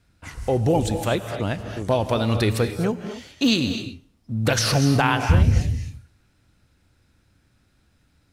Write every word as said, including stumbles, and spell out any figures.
ou bons efeitos, não é? Podem não ter efeito nenhum, e das sondagens